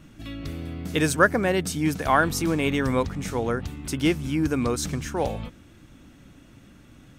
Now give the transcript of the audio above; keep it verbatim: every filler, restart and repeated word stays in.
It is recommended to use the R M C one eighty remote controller to give you the most control.